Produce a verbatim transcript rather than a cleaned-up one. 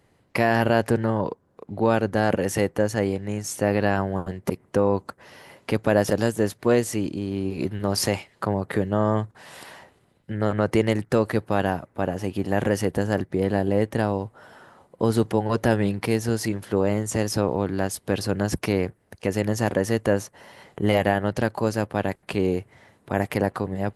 Cada rato uno guarda recetas ahí en Instagram o en TikTok que para hacerlas después y, y no sé, como que uno no, no tiene el toque para, para seguir las recetas al pie de la letra o, o supongo también que esos influencers o, o las personas que, que hacen esas recetas le harán otra cosa para que, para que la comida